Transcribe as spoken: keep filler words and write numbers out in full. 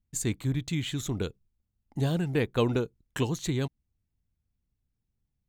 security issues ഉണ്ട്, ഞാൻ എന്റെ അക്കൗണ്ട് ക്ലോസ് ചെയ്യാൻ